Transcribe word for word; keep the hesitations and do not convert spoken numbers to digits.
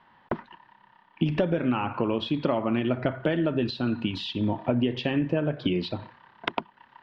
Il tabernacolo si trova nella cappella del Santissimo, adiacente alla chiesa.